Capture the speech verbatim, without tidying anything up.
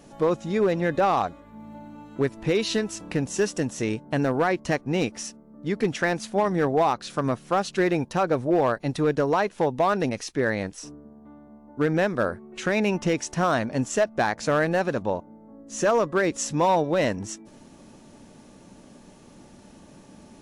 both you and your dog. With patience, consistency, and the right techniques, you can transform your walks from a frustrating tug-of-war into a delightful bonding experience. Remember, training takes time and setbacks are inevitable. Celebrate small wins,